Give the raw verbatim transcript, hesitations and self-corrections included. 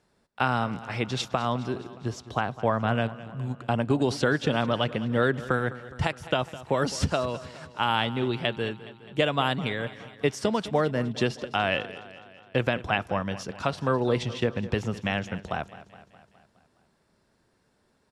Um, I had just found this platform on a on a Google search, and I'm a, like a nerd for tech stuff, of course. So uh, I knew we had to get them on here. It's so much more than just an event platform. It's a customer relationship and business management platform.